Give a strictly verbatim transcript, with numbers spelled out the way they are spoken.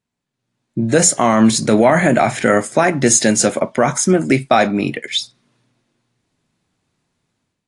This arms the warhead after a flight distance of approximately five meters.